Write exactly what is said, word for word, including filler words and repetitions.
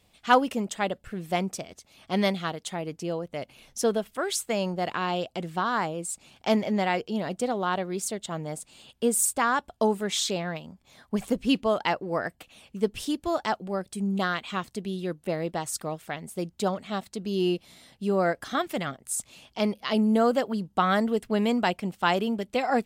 how we can try to prevent it, and then how to try to deal with it. So the first thing that I advise, and, and that I, you know, I did a lot of research on this, is stop oversharing with the people at work. The people at work do not have to be your very best girlfriends. They don't have to be your confidants. And I know that we bond with women by confiding, but there are